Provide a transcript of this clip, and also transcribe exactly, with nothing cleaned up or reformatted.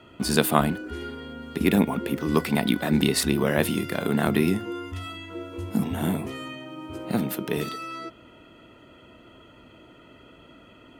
Chances are fine, but you don't want people looking at you enviously wherever you go, now do you? Oh no, heaven forbid.